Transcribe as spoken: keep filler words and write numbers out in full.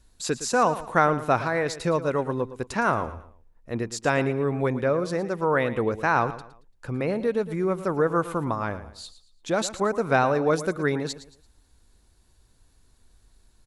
itself crowned the highest hill that overlooked the town, and its dining room windows and the veranda without commanded a view of the river for miles, just where the valley was the greenest.